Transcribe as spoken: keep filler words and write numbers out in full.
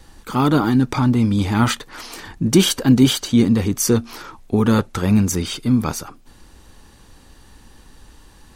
Gerade eine Pandemie herrscht, dicht an dicht hier in der Hitze oder drängen sich im Wasser.